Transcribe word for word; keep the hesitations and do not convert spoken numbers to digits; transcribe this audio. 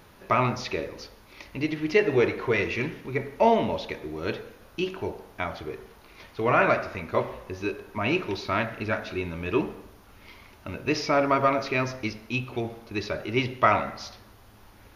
balance scales. Indeed, if we take the word equation, we can almost get the word equal out of it. So what I like to think of is that my equal sign is actually in the middle, and that this side of my balance scales is equal to this side. It is balanced.